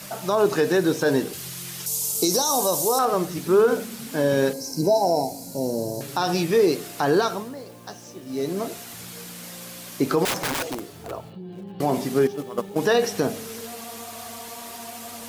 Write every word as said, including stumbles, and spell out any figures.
dans le traité de Sanhédrin. Et là, on va voir un petit peu euh, ce qui va euh, arriver à l'armée assyrienne et comment ça va finir. Alors, on voit un petit peu les choses dans leur contexte.